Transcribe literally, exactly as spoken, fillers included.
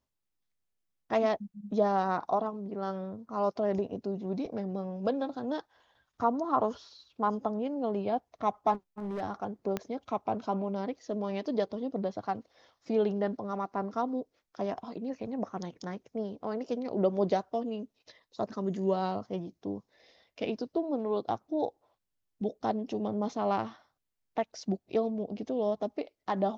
Kayak, ya orang bilang kalau trading itu judi memang bener, karena kamu harus mantengin ngelihat kapan dia akan plusnya, kapan kamu narik, semuanya itu jatuhnya berdasarkan feeling dan pengamatan kamu. Kayak, "Oh ini kayaknya bakal naik-naik nih, oh ini kayaknya udah mau jatuh nih," saat kamu jual, kayak gitu. Kayak itu tuh menurut aku bukan cuman masalah textbook ilmu gitu loh, tapi ada